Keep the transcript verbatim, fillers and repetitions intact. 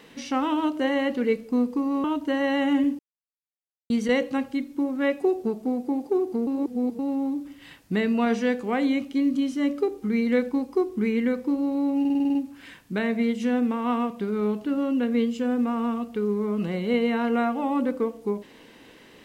Chantaient tous les coucous, chantaient. Ils disaient tant qu'ils pouvaient coucou, coucou, coucou, coucou. Mais moi je croyais qu'ils disaient coupe-lui le cou, coupe-lui le cou. Ben vite je m'en tourne, ben vite je m'en tourne, et à la ronde court, court.